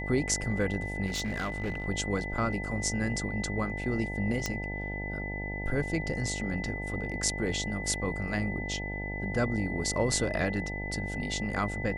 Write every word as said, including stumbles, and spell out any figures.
Greeks converted the Phoenician alphabet, which was partly consonantal, into one purely phonetic, a perfect instrument for the expression of spoken language. The W was also added to the Phoenician alphabet